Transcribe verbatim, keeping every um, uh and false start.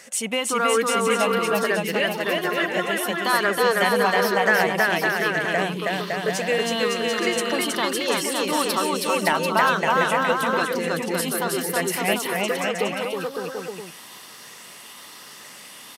집에 돌아올 준비 가는 사람들은 영향을 받을 수 있다라고 나는 나는 나는 나는 지금 지금 클리스코 시장이 또 저희 남방 남방 같은 도시성 잘 잘 잘 되고 있고